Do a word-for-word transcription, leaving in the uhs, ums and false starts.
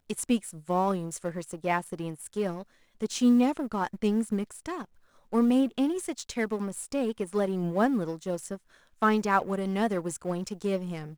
It speaks volumes for her sagacity and skill that she never got things mixed up or made any such terrible mistake as letting one little Joseph find out what another was going to give him.